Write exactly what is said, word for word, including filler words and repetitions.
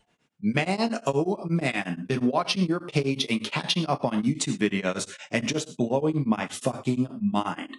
Man, oh man, been watching your page and catching up on YouTube videos and just blowing my fucking mind.